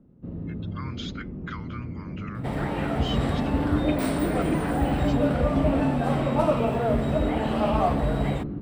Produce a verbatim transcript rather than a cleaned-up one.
It owns the Golden Wonder and uses the parking.